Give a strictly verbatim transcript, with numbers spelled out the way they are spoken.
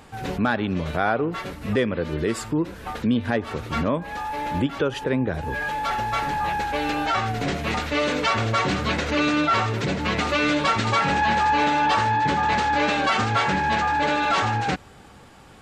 Marin Moraru, Dem Rădulescu, Mihai Fotino, Victor Strengaru.